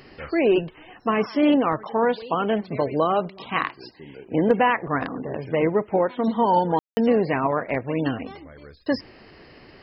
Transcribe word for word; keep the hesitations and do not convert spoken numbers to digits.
intrigued by seeing our correspondents' beloved cats in the background as they report from home on the NewsHour every night.